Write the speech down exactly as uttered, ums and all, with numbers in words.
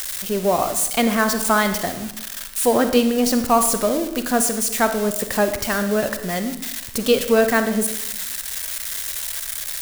he was and how to find him. Ford, deeming it impossible, because of his trouble with the Coketown workmen, to get work under his